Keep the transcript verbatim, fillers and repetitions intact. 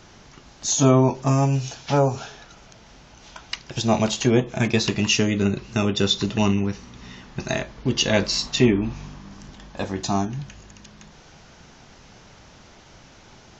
So, um, well, there's not much to it. I guess I can show you the no adjusted one with, with that, which adds two every time.